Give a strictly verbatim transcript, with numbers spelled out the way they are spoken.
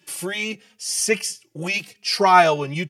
free six-week trial when you